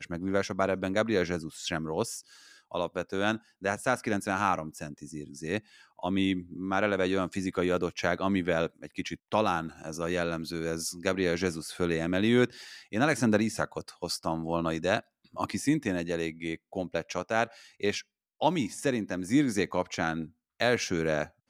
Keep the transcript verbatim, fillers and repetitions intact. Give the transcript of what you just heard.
megvívása, bár ebben Gabriel Jesus sem rossz alapvetően, de hát száz kilencvenhárom centi Zirkzee, ami már eleve egy olyan fizikai adottság, amivel egy kicsit talán ez a jellemző, ez Gabriel Jesus fölé emeli őt. Én Alexander Isakot hoztam volna ide, aki szintén egy eléggé komplett csatár, és ami szerintem Zirkzee kapcsán elsőre